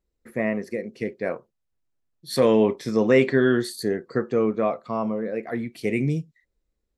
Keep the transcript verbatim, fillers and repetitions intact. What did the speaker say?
fan is getting kicked out. So to the Lakers, to crypto dot com, like, are you kidding me?